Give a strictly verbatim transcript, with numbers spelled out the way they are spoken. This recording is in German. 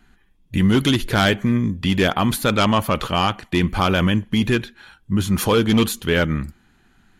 Die Möglichkeiten, die der Amsterdamer Vertrag dem Parlament bietet, müssen voll genutzt werden.